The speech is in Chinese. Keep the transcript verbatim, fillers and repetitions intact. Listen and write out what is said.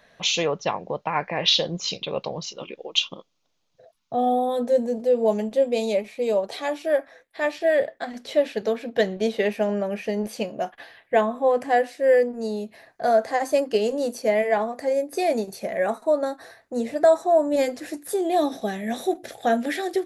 是有讲过大概申请这个东西的流程。哦，对对对，我们这边也是有，他是他是啊，确实都是本地学生能申请的。然后他是你呃，他先给你钱，然后他先借你钱，然后呢，你是到后面就是尽量还，然后还不上就